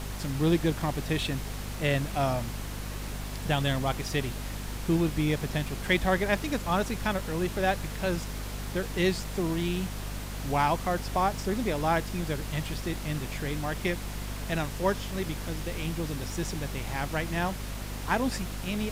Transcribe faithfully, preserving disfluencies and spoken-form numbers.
some really good competition in um, down there in Rocket City. Who would be a potential trade target? I think it's honestly kind of early for that because there is three wild card spots. There's going to be a lot of teams that are interested in the trade market. And unfortunately, because of the Angels and the system that they have right now, I don't see any